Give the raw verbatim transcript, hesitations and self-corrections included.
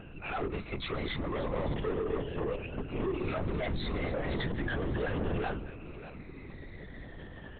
how the situation evolved. Not that serious, because